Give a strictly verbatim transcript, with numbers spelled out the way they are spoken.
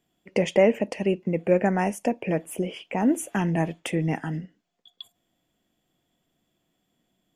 Der stellvertretende Bürgermeister plötzlich ganz andere Töne an.